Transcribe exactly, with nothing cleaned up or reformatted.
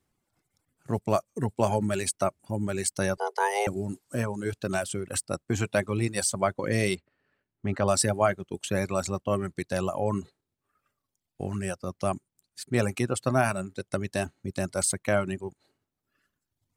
rupla, ruplahommelista hommelista ja tuota E U:n, E U:n yhtenäisyydestä, että pysytäänkö linjassa vaiko ei, minkälaisia vaikutuksia erilaisilla toimenpiteillä on. on ja tota, siis mielenkiintoista nähdä nyt, että miten, miten tässä käy. Niin kuin